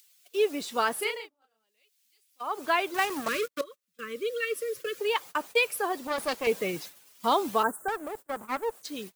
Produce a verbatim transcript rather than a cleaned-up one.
ई विश्वासे नहि भ रहल अछि जे सब गाइडलाइन मानितो ड्राइविंग लाइसेंस प्रक्रिया एतेक सहज भऽ सकैत अछि। हम वास्तव में प्रभावित छी।